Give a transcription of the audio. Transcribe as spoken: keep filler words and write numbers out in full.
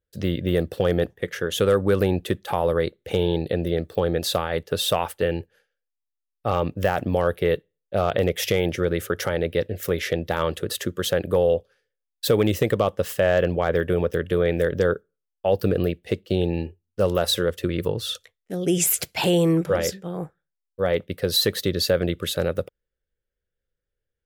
the, the employment picture. So they're willing to tolerate pain in the employment side to soften um, that market uh, in exchange really for trying to get inflation down to its two percent goal. So when you think about the Fed and why they're doing what they're doing, they're they're ultimately picking the lesser of two evils. The least pain possible. Right, right, because sixty to seventy percent of the